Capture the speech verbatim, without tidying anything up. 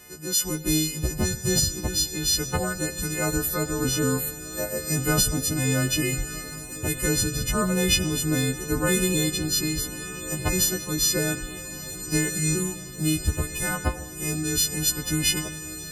This would be, this, this is subordinate to the other Federal Reserve uh, investments in A I G, because the determination was made, the rating agencies basically said that you need to put capital in this institution